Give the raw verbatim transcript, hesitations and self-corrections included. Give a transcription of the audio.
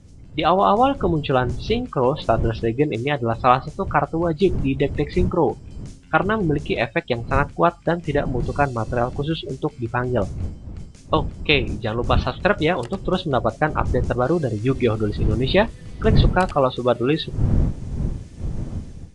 Di awal-awal kemunculan Synchro, Stardust Legend ini adalah salah satu kartu wajib di deck-deck Synchro karena memiliki efek yang sangat kuat dan tidak membutuhkan material khusus untuk dipanggil. Oke, jangan lupa subscribe ya untuk terus mendapatkan update terbaru dari Yu-Gi-Oh! Duelist Indonesia. Klik suka kalau Sobat Duelist suka.